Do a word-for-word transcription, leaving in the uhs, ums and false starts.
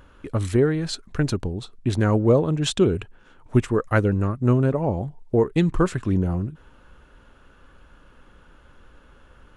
of various principles is now well understood, which were either not known at all or imperfectly known.